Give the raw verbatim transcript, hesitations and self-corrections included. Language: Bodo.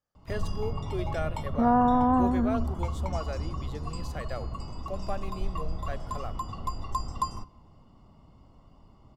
फेसबुक, टुइटार एबा बबेबा गुबुन समाजारि बिजोंनि साइटआव कम्पानिनि मुं टाइप खालाम।